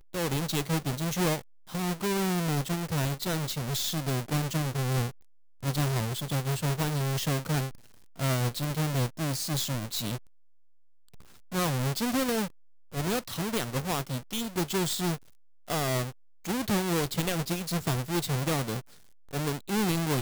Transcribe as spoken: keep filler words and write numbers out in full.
到连结可以点进去哦。好，各位美中台战情室的观众朋友，大家好，我是赵教授，欢迎收看呃今天的第四十五集。那我们今天呢，我们要谈两个话题，第一个就是呃，如同我前两集一直反复强调的，我们英明委